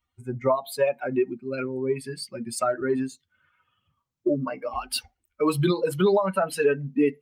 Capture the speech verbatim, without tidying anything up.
The drop set I did with the lateral raises, like the side raises. Oh my god. It was been it's been a long time since I did